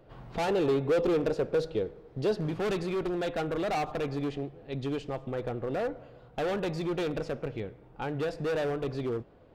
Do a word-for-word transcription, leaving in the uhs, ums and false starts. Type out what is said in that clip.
Finally, go through interceptors here. Just before executing my controller, after execution execution of my controller, I want to execute an interceptor here, and just there I want to execute.